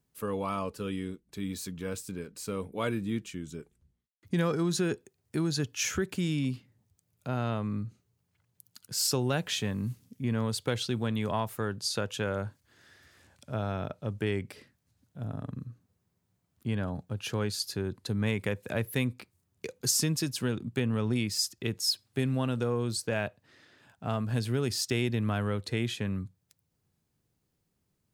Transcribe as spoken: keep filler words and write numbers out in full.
for a while till you till you suggested it. So why did you choose it? You know, it was a it was a tricky um, selection. You know, especially when you offered such a uh, a big, um, you know, a choice to to make. I th- I think since it's re- been released, it's been one of those that um, has really stayed in my rotation.